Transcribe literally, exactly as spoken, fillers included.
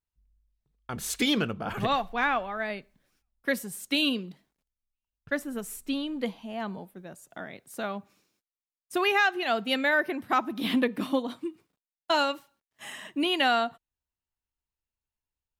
I'm steaming about it. Oh, wow. All right. Chris is steamed. Chris is a steamed ham over this. All right. So, so we have, you know, the American propaganda golem of Nina